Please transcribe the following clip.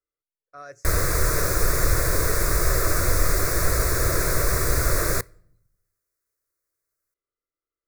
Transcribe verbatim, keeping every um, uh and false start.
Uh, it's